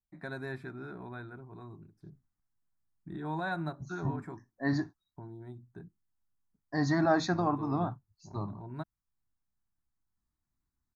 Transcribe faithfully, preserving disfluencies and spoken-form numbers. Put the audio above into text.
Ankara'da yaşadığı olayları falan anlatıyor. Bir olay anlattı. O çok Ece, komiğime gitti. Ece ile Ayşe de Orada orada değil mi? orada. İkisi de Onlar, orada. onlar